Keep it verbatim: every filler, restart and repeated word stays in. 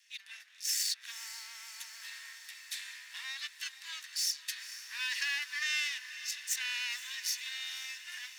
All of the books I have read since I was young.